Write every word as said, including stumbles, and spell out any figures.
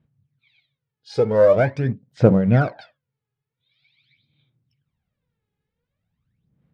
Some are elected, some are not.